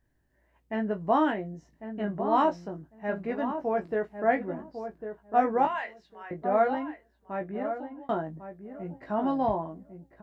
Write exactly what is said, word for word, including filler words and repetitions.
and the vines and in blossom have given blossom, forth their fragrance. Forth their fragrance. Arise, my darling, my beautiful one, and come along. And come